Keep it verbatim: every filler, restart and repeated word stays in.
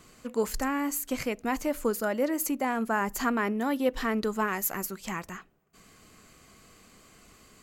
گفته است که خدمت فضاله رسیدم و تمنای پند و وعظ از او کردم.